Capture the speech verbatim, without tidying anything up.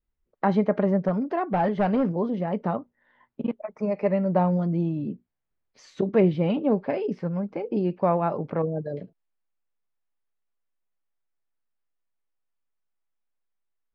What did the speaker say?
A gente apresentando um trabalho, já nervoso já e tal. E a tinha querendo dar uma de super gênio, o que é isso? Eu não entendi qual a- o problema dela.